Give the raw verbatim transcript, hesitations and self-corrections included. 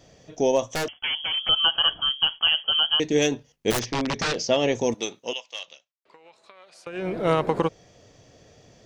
Ковақта түйен республика саң рекордын олықтады. Коваққа сайын покрот